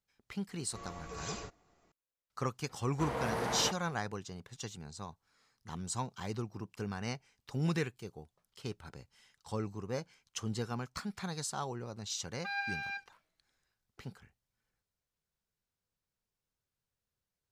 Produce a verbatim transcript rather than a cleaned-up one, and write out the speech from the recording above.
핑클이 있었다고 할까요? 그렇게 걸그룹 간에도 치열한 라이벌전이 펼쳐지면서 남성 아이돌 그룹들만의 동무대를 깨고 K-팝에 걸그룹의 존재감을 탄탄하게 쌓아 올려가던 시절의 유행가입니다. 핑클.